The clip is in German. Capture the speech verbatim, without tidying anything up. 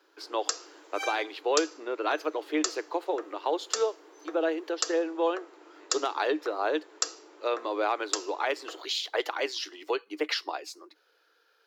ist noch, was wir eigentlich wollten. Ne? Das Einzige, was noch fehlt, ist der Koffer und eine Haustür, die wir dahinter stellen wollen. So eine alte halt. Ähm, aber wir haben ja so, so Eisen, so richtig alte Eisenstühle, die wollten die wegschmeißen. Und